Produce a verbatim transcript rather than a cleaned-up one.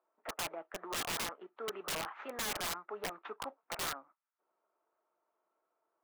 kepada kedua orang itu di bawah sinar lampu yang cukup terang.